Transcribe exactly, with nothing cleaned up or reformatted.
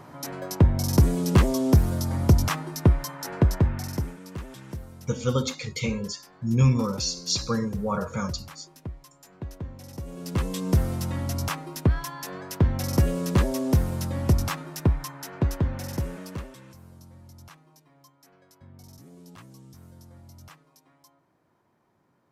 The village contains numerous spring water fountains.